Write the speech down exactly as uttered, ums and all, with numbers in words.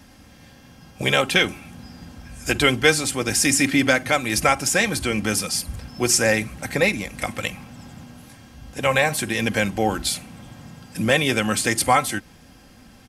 We know, too, that doing business with a C C P-backed company is not the same as doing business with, say, a Canadian company. They don't answer to independent boards, and many of them are state-sponsored.